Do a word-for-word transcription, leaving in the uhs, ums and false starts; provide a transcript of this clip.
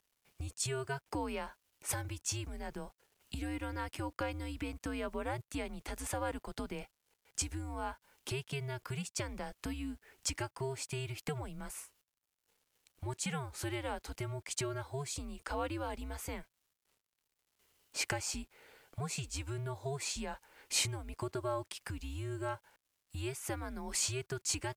日曜学校や賛美チームなどいろいろな教会のイベントやボランティアに携わることで、自分は敬虔なクリスチャンだという自覚をしている人もいます。もちろんそれらはとても貴重な奉仕に変わりはありません。しかし、もし自分の奉仕や主の御言葉を聞く理由がイエス様の教えと違っ